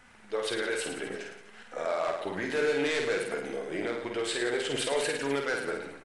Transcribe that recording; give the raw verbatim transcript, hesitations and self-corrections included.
Do сега не сум пример. Ако виделе, не е безбедно. Инаку до сега не сум само сетил не безбедно.